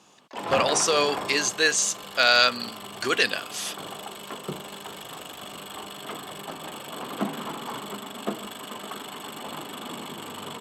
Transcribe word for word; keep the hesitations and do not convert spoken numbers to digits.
But also, is this um, good enough?